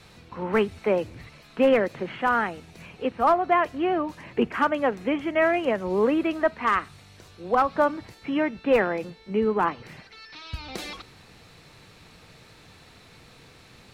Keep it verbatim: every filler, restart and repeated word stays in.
Great things. Dare to shine. It's all about you becoming a visionary and leading the pack. Welcome to your daring new life.